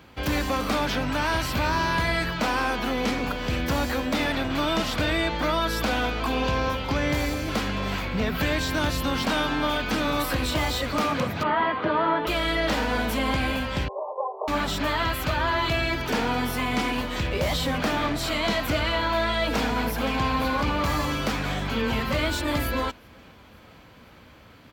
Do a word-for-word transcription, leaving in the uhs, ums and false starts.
Ты похожа на своих подруг, только мне не нужны просто куклы. Мне вечность нужна, мой друг. Встречающий клубы в потоке людей, похож на своих друзей. Еще громче делаю звук. Мне вечность нужна.